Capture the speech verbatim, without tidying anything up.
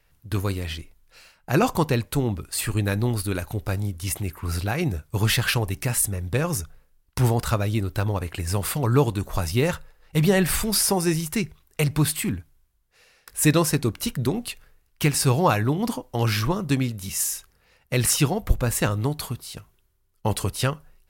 de voyager. Alors quand elle tombe sur une annonce de la compagnie Disney Cruise Line recherchant des cast members, pouvant travailler notamment avec les enfants lors de croisières, eh bien elle fonce sans hésiter, elle postule. C'est dans cette optique donc qu'elle se rend à Londres en juin deux mille dix. Elle s'y rend pour passer un entretien. Entretien